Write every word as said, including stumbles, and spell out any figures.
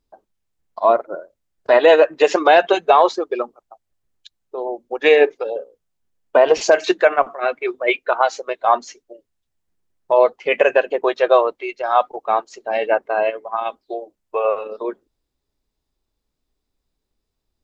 और पहले अगर जैसे मैं तो एक गांव से बिलोंग करता हूँ, तो मुझे अ, पहले सर्च करना पड़ा कि भाई कहाँ से मैं काम सीखूं। और थिएटर करके कोई जगह होती है जहाँ आपको काम सिखाया जाता है, वहाँ आपको अ, रोज